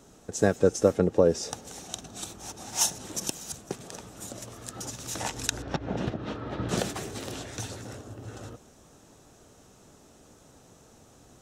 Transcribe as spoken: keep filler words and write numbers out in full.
and snap that stuff into place.